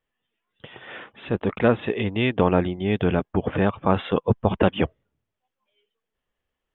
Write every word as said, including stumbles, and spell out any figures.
Cette classe est née dans la lignée de la pour faire face aux porte-avions.